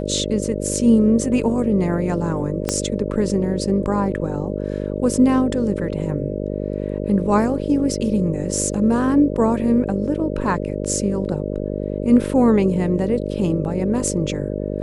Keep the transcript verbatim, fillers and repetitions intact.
Such as it seems the ordinary allowance to the prisoners in Bridewell was now delivered him, and while he was eating this, a man brought him a little packet sealed up, informing him that it came by a messenger,